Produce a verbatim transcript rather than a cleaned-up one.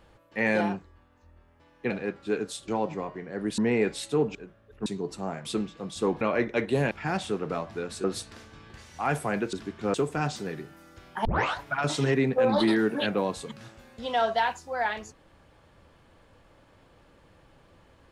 And yeah. Again, it, it's jaw dropping. Every for me, it's still every single time. So I'm so, you know, I, again, passionate about this is I find it is because it's so fascinating, fascinating and weird and awesome. You know, that's where I'm